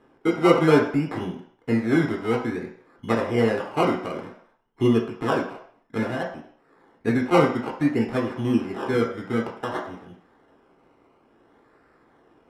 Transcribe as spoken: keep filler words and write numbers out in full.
It was no beating and rude atrocity, but a hale horrified. He looked bright and happy, and before he could speak and tell his news, he served the girl to prostitution.